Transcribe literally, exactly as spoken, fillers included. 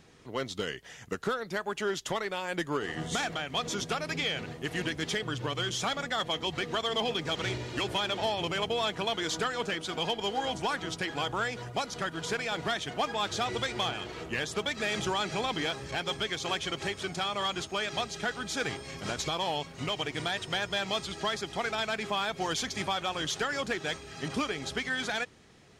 Wednesday. The current temperature is twenty-nine degrees. Madman Months has done it again. If you dig the Chambers Brothers, Simon and Garfunkel, Big Brother and the Holding Company, you'll find them all available on Columbia Stereo Tapes in the home of the world's largest tape library, Months Cartridge City on Gratiot, one block south of eight mile. Yes, the big names are on Columbia, and the biggest selection of tapes in town are on display at Months Cartridge City. And that's not all. Nobody can match Madman Months' price of twenty-nine ninety-five for a sixty-five dollar stereo tape deck, including speakers and...